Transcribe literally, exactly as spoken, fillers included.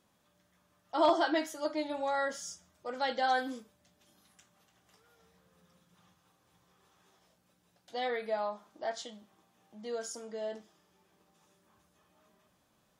Oh, that makes it look even worse. What have I done? There we go. That should do us some good.